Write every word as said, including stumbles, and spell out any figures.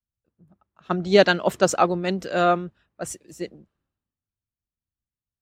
haben die ja dann oft das Argument, ähm, was